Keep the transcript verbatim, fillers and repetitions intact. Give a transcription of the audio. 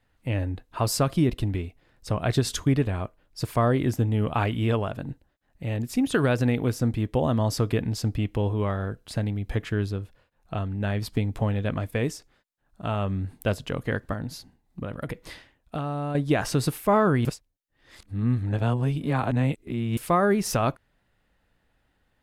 and how sucky it can be. So I just tweeted out, Safari is the new I E eleven. And it seems to resonate with some people. I'm also getting some people who are sending me pictures of um, knives being pointed at my face. Um, that's a joke, Eric Barnes. Whatever. Okay. Uh, yeah, so Safari... Safari sucks.